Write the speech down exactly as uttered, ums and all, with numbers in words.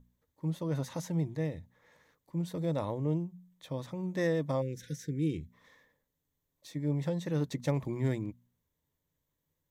꿈속에서 사슴인데 꿈속에 나오는 저 상대방 사슴이 지금 현실에서 직장 동료인